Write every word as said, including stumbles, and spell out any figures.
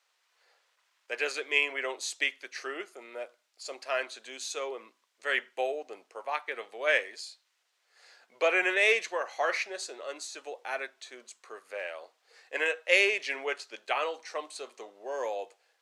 That doesn't mean we don't speak the truth, and that sometimes to do so in very bold and provocative ways. But in an age where harshness and uncivil attitudes prevail, in an age in which the Donald Trumps of the world